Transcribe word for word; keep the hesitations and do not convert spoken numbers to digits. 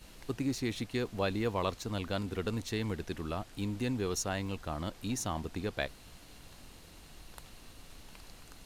സാമ്പത്തിക ശേഷിക്ക് വലിയ വളർച്ച നൽകാൻ ദൃഢനിശ്ചയമെടുത്തിട്ടുള്ള ഇന്ത്യൻ വ്യവസായങ്ങൾക്കാണ് ഈ സാമ്പത്തിക പാ